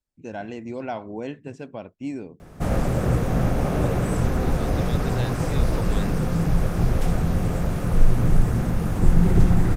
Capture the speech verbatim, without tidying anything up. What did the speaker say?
Literal le dio la vuelta a ese partido.